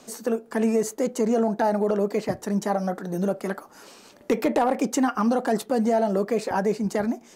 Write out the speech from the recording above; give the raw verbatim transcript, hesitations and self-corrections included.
పరిస్థితులు కలిగిస్తే చర్యలు ఉంటాయని కూడా లోకేష్ హెచ్చరించారన్నటువంటిది ఇందులో కీలకం. టికెట్ ఎవరికి ఇచ్చినా అందరూ కలిసి పనిచేయాలని లోకేష్ ఆదేశించారని